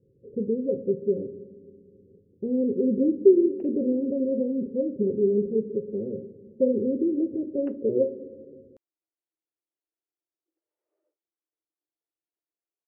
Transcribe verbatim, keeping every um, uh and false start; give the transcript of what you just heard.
to do what this is. And reducing the demand on your volunteers might be one place to start. So maybe look at those goals